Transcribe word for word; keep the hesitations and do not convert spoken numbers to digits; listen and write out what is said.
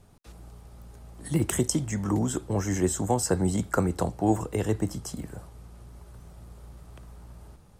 Les critiques du blues ont jugé souvent sa musique comme étant pauvre et répétitive.